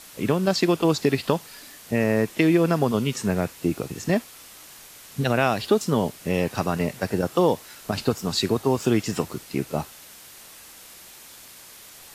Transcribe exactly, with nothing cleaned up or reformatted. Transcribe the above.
いろんな仕事をしている人、えー、っていうようなものにつながっていくわけですね。だから一つの、えー、カバネだけだと、まあ、一つの仕事をする一族っていうか、